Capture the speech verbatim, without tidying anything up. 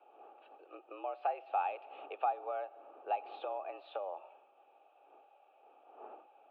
more satisfied if I were like so and so.